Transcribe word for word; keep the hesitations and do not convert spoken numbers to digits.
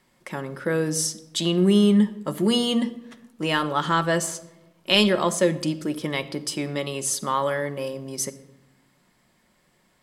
Counting Crows, Gene Ween of Ween, Leon LaHavas, and you're also deeply connected to many smaller name music